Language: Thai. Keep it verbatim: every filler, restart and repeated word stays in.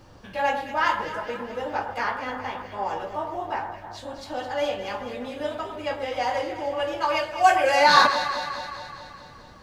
กำลังคิดว่าเดี๋ยวจะไปดูเรื่องแบบการงานแต่งก่อนแล้วก็พวกแบบชุดเชิ้ตอะไรอย่างเงี้ยคุยมีเรื่องต้องเตรียมเยอะแยะเลยพี่บุ๊กแล้วนี่น้องยังอ้วนอยู่เลยอ่ะ